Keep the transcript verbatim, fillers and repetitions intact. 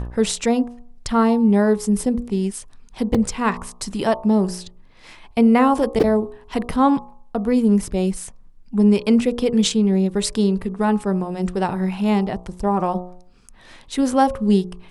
Her strength, time, nerves, and sympathies had been taxed to the utmost, and now that there had come a breathing space, when the intricate machinery of her scheme could run for a moment without her hand at the throttle, she was left weak